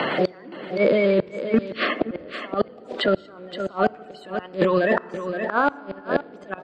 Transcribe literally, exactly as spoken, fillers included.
yani e, bizim e, sağlık çalışanları, sağlık profesyonelleri olarak olarak bir taraftan